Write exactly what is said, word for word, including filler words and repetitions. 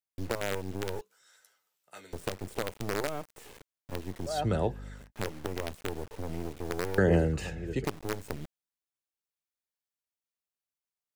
and we'll, I'm in the second stall from the left, as you can left. smell how big our stable can is over there. And if you could bring some